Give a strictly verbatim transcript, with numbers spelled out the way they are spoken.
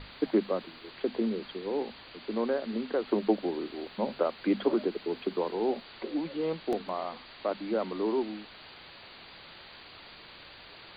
စစ်တွေပါတီကိုဖျက်သိမ်းနေဆိုတော့ကျွန်တော်လည်းအမိန့်ကဆုံးပုဂ္ဂိုလ်တွေကိုနော်ဒါပြေထုတ်တဲ့တော်ဖြစ်သွားတော့ဦးချင်းပုံမှာပါတီကမလို့တော့ဘူး